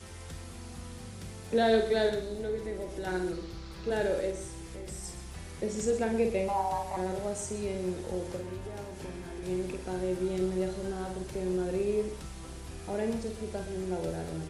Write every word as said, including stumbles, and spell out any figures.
Claro, claro, eso es lo que tengo plan. Claro, es, es, es ese plan que tengo, algo así, en, o con ella o con alguien que pague bien media jornada, porque en Madrid ahora hay mucha explotación laboral.